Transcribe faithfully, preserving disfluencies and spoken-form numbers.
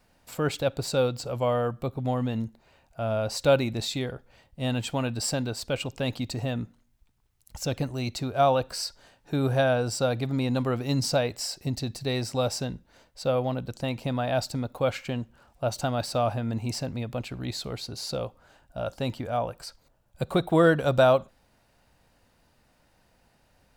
first episodes of our Book of Mormon uh, study this year, and I just wanted to send a special thank you to him. Secondly, to Alex, who has uh, given me a number of insights into today's lesson. So I wanted to thank him. I asked him a question last time I saw him, and he sent me a bunch of resources. So uh, thank you, Alex. A quick word about